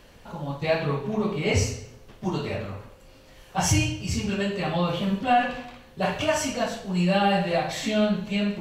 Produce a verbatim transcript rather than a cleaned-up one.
como teatro puro que es, puro teatro. Así, y simplemente a modo ejemplar, las clásicas unidades de acción, tiempo